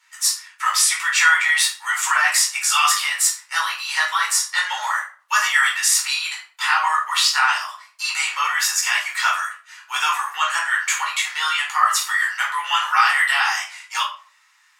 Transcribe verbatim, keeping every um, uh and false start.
From superchargers, roof racks, exhaust kits, L E D headlights, and more. Whether you're into speed, power, or style, eBay Motors has got you covered. With over one hundred twenty-two million parts for your number one ride or die, you'll...